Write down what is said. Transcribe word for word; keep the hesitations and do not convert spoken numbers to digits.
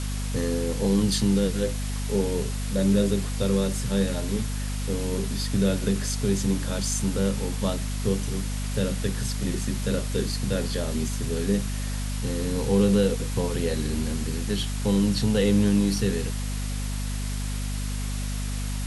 Ee, onun dışında o ben biraz da Kurtlar Vadisi hayranıyım. O Üsküdar'da Kız Kulesi'nin karşısında o bankta oturup bir tarafta Kız Kulesi, bir tarafta Üsküdar Camisi böyle. Ee, orada favori yerlerinden biridir. Onun dışında Eminönü'yü severim.